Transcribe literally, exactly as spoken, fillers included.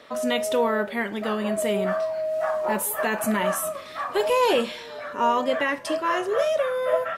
Dogs next door are apparently going insane. That's, that's nice. Okay, I'll get back to you guys later.